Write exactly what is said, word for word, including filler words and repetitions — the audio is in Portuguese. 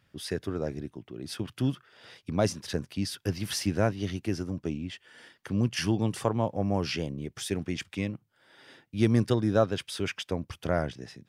do setor da agricultura e, sobretudo, e mais interessante que isso, a diversidade e a riqueza de um país que muitos julgam de forma homogénea por ser um país pequeno e a mentalidade das pessoas que estão por trás dessa.